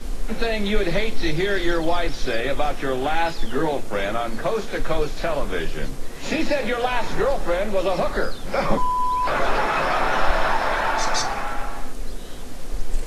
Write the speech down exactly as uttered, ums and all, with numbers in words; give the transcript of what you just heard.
One thing you would hate to hear your wife say about your last girlfriend on Coast to Coast television. She said your last girlfriend was a hooker.